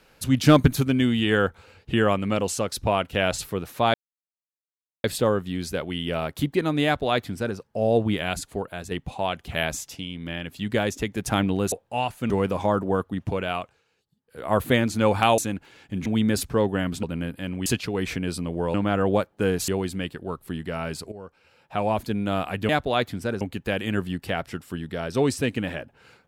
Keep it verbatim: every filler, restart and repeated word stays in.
As we jump into the new year here on the Metal Sucks podcast for the five five-star reviews that we uh, keep getting on the Apple iTunes. That is all we ask for as a podcast team, man. If you guys take the time to listen, often enjoy the hard work we put out. Our fans know how and, and we miss programs and, and we situation is in the world. No matter what this, we always make it work for you guys. Or how often uh, I don't Apple iTunes, that is, don't get that interview captured for you guys. Always thinking ahead.